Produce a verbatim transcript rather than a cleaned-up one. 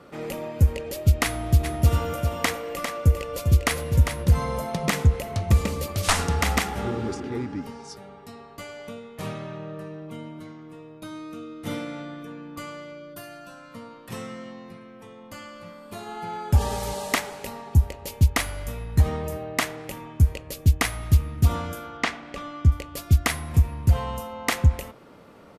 K-Beats.